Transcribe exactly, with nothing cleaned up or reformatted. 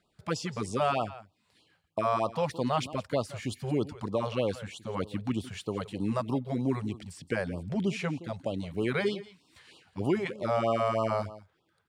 Спасибо за а, то, что наш подкаст существует, продолжает существовать и будет существовать и на другом уровне принципиально в будущем, компании Wayray. Вы а,